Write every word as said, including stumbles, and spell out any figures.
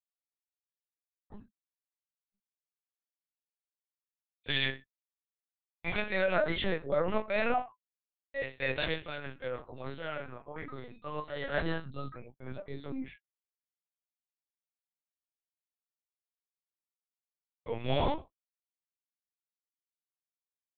Sí. Una que la dicha de jugar uno pero eh, también para el pero como eso era lo cómico y todo hay arañas, entonces como que me pienso ¿cómo?